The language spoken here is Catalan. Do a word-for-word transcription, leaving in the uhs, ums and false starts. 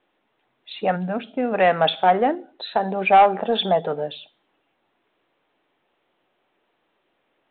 Si ambdós teoremes fallen, s'han d'usar altres mètodes.